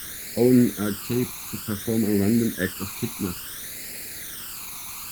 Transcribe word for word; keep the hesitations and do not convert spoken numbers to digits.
own uh, chose to perform a random act of fitness.